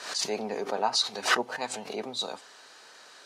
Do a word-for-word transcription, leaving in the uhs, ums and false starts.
dass wegen der Überlastung der Flughäfen ebenso